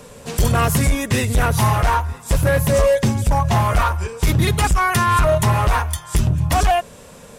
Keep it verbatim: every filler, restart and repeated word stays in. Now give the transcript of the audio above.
Una see the nyashara, say say for ora. It did the ora, ora.